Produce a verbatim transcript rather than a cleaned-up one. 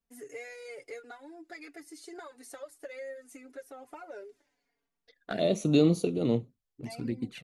É, eu não peguei pra assistir, não. Vi só os trailers e o pessoal falando. Ah, essa daí eu não sabia, não. Não sabia que tinha.